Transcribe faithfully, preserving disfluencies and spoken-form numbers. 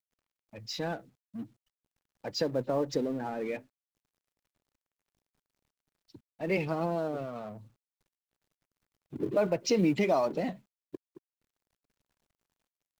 अच्छा। अच्छा बताओ, चलो मैं हार गया। अरे हाँ। पर बच्चे मीठे का होते हैं।